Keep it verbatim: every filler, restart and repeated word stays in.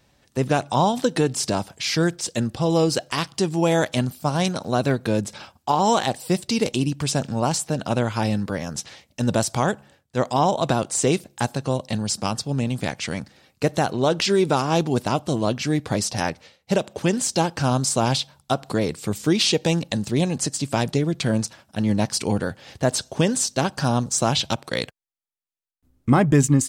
They've got all the good stuff, shirts and polos, activewear, and fine leather goods, all at fifty to eighty percent less than other high-end brands. And the best part? They're all about safe, ethical, and responsible manufacturing. Get that luxury vibe without the luxury price tag. Hit up quince.com slash upgrade for free shipping and three sixty-five day returns on your next order. That's quince.com slash upgrade. My business